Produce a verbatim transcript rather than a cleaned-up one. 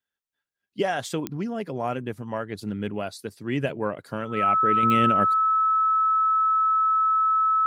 Yeah, so we like a lot of different markets in the Midwest. The three that we're currently operating in are